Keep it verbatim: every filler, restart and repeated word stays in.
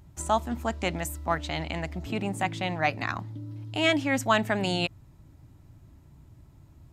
self-inflicted misfortune in the computing section right now. And here's one from the